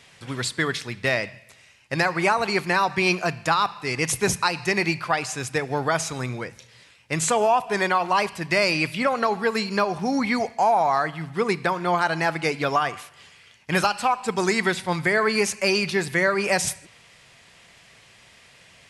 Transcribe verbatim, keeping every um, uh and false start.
We were spiritually dead. And that reality of now being adopted, it's this identity crisis that we're wrestling with. And so often in our life today, if you don't know really know who you are, you really don't know how to navigate your life. And as I talk to believers from various ages, various